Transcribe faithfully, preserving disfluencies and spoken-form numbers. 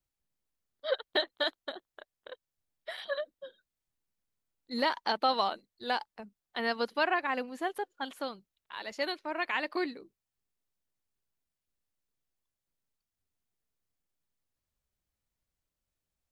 لا طبعا لا. انا بتفرج على مسلسل خلصان علشان اتفرج على كله.